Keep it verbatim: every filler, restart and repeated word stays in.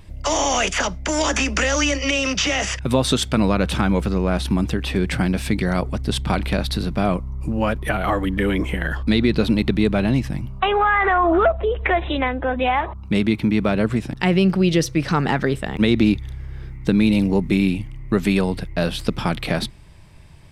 Oh, it's a bloody brilliant name, Jeff. I've also spent a lot of time over the last month or two trying to figure out what this podcast is about. What uh, are we doing here? Maybe it doesn't need to be about anything. I want a whoopee cushion, Uncle Jeff. Maybe it can be about everything. I think we just become everything. Maybe the meaning will be revealed as the podcast